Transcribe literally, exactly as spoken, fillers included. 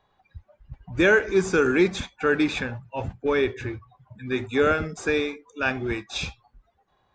There is a rich tradition of poetry in the Guernsey language.